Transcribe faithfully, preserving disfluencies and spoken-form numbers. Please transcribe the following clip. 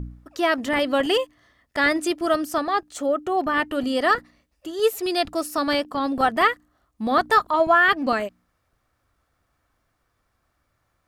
Cab ड्राइभरले काञ्चीपुरमसम्म छोटो बाटो लिएर तिस मिनेटको समय कम गर्दा म त अवाक भएँ।